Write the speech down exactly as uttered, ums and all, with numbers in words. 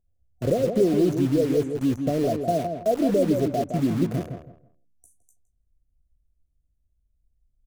Right here, we see here yesterday, stand like fire. Everybody's a party, they look at.